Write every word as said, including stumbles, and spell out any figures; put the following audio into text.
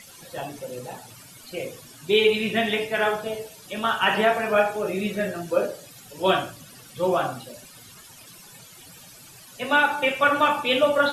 ચાલુ કરેલા છે। બે રિવિઝન લેક્ચર આવશે, એમાં આજે આપણે બાળકો રિવિઝન નંબર વન જોવાનું છે। એમાં પેપરમાં પહેલો પ્રશ્ન